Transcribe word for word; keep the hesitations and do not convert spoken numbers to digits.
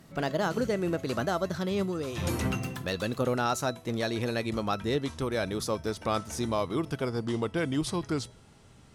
පනගර අගුළු දැමීම පිළිබඳ අවධානය යොමු වෙයි. මෙල්බන් කොරෝනා ආසාදිතයන් යලි ඉහළ නැගීම මැද වික්ටෝරියා නිව් සවුත් වෙල්ස් ප්‍රාන්ත සීමාව විවෘත කර තිබීමට නිව් සවුත් වෙල්ස්